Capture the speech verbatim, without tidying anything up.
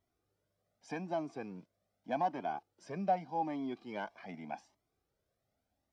仙山線山寺仙台方面行きが入ります。